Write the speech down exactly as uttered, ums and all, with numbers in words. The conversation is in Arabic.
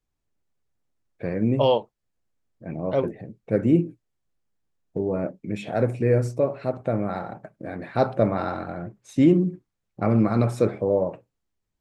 فاهمني؟ اه. يعني هو في أوي. الحته دي، هو مش عارف ليه يا اسطى، حتى مع يعني حتى مع سين عامل معاه نفس الحوار.